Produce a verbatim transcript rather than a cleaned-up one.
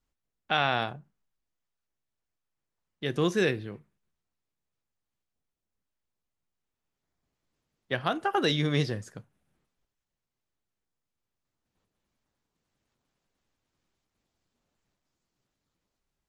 ああ、いや、同世代でしょ。いや、ハンターハンター有名じゃないですか。